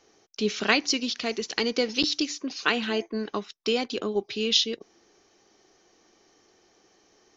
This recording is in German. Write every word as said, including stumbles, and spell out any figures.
Die Freizügigkeit ist eine der wichtigsten Freiheiten, auf der die Europäische